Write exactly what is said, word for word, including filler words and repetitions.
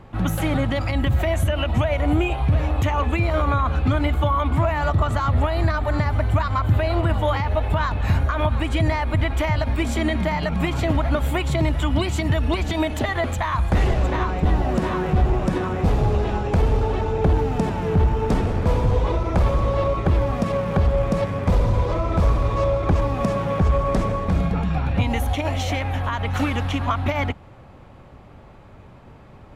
City, them in defense celebrating me. Tell Rihanna, no need for umbrella, cause I rain, I will never drop. My fame will forever pop. I'm a visionary with the television and television with no friction, intuition, the wishing me to the top. To the top. Kingship, I decree to keep my pedigree.